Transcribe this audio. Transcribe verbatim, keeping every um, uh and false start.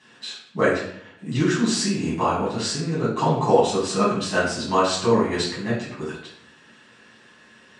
Wait, you shall see by what a singular concourse of circumstances my story is connected with it.